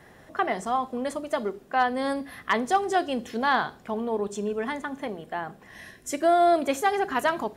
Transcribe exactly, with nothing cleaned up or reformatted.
하면서 국내 소비자 물가는 안정적인 둔화 경로로 진입을 한 상태입니다. 지금 이제 시장에서 가장 걱